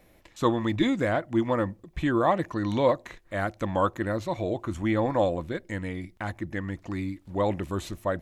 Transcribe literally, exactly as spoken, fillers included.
So when we do that, we want to periodically look at the market as a whole because we own all of it in a academically well-diversified